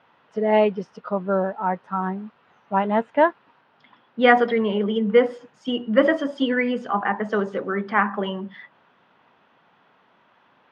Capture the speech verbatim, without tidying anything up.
today just to cover our time. Right, Nesca? Yes, Attorney Aileen. This se- this is a series of episodes that we're tackling